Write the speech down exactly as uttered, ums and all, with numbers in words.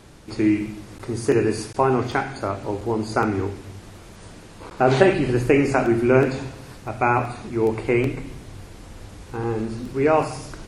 to consider this final chapter of First Samuel. Um, thank you for the things that we've learnt about your king, and we ask